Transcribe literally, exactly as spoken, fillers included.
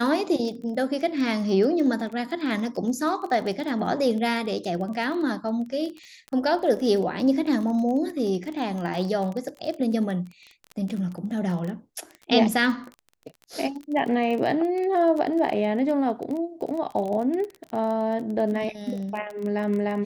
Nói thì đôi khi khách hàng hiểu nhưng mà thật ra khách hàng nó cũng sót, tại vì khách hàng bỏ tiền ra để chạy quảng cáo mà không cái không có cái được hiệu quả như khách hàng mong muốn thì khách hàng lại dồn cái sức ép lên cho mình. Nên chung là cũng đau đầu lắm. Em dạ. sao? Em dạo này vẫn vẫn vậy, nói chung là cũng cũng ổn. Ờ, đợt này ừ. làm làm làm